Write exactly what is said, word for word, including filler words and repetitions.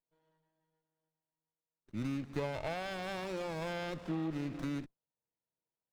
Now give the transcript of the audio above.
تلك آيات الكتاب